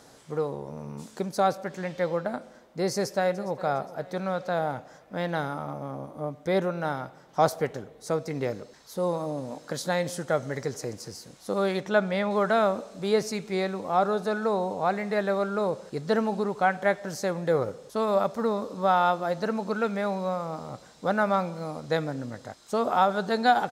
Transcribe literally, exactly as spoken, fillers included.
ఇప్పుడు కిమ్స్ హాస్పిటల్ అంటే కూడా దేశీయ స్థాయిలో ఒక అత్యున్నతమైన పేరున్న హాస్పిటల్ సౌత్ ఇండియాలో. So Krishna institute of medical sciences. So ఇట్లా మేము కూడా బిఎస్సిపిఏలు ఆ రోజుల్లో ఆల్ ఇండియా లెవెల్లో ఇద్దరు ముగ్గురు కాంట్రాక్టర్సే ఉండేవారు. సో అప్పుడు ఇద్దరు ముగ్గురులో మేము వన్ అమాంగ్ దెమ్ అన్నమాట. సో ఆ విధంగా